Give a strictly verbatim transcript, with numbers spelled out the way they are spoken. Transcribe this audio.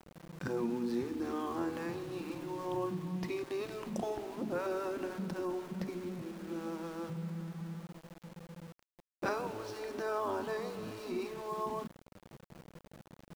أو زد عليه ورتل القرآن ترتيلا أو زد عليه ورتل